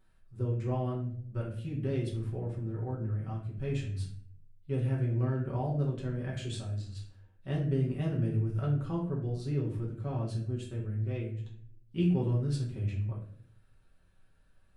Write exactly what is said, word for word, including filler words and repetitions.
though drawn but a few days before from their ordinary occupations. Yet having learned all military exercises, and being animated with unconquerable zeal for the cause in which they were engaged, equalled on this occasion what